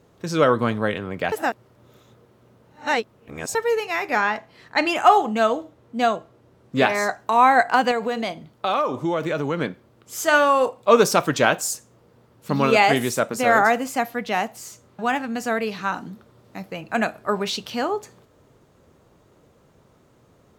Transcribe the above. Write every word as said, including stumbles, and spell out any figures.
This is why we're going right into the gas. Hi. That's everything I got. I mean, oh, no, no. Yes. There are other women. Oh, who are the other women? So. Oh, the suffragettes from one yes, of the previous episodes. There are the suffragettes. One of them is already hung, I think. Oh, no. Or was she killed?